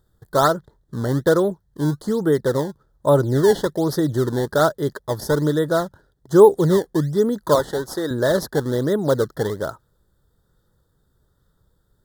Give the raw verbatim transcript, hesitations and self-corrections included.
Car मेंटरों, इंक्यूबेटरों और निवेशकों से जुड़ने का एक अवसर मिलेगा जो उन्हें उद्यमी कौशल से लैस करने में मदद करेगा।